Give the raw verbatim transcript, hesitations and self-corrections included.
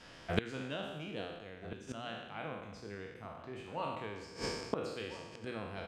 There's enough meat out there that it's not, I don't consider it competition. One, because, let's face it, they don't have